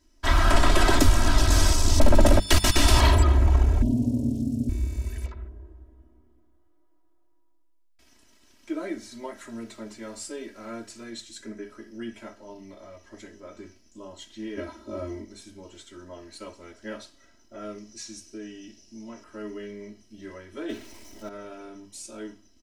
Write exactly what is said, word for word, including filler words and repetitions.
G'day, this is Mike from Red twenty R C. Uh, today's just going to be a quick recap on a project that I did last year. Um, this is more just to remind myself than anything else. Um, this is the Microwing U A V. Um, so